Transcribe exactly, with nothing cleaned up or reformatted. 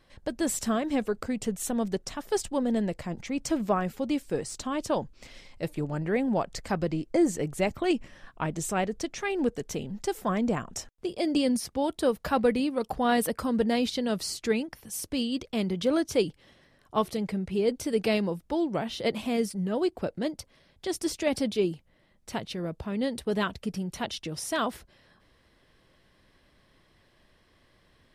but this time have recruited some of the toughest women in the country to vie for their first title. If you're wondering what kabaddi is exactly, I decided to train with the team to find out. The Indian sport of kabaddi requires a combination of strength, speed and agility. Often compared to the game of bull rush, it has no equipment, just a strategy. Touch your opponent without getting touched yourself,